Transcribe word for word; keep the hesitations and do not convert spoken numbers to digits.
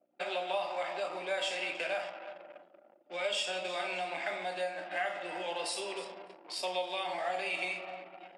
إلا الله وحده لا شريك له وأشهد أن محمدًا عبده ورسوله صلى الله عليه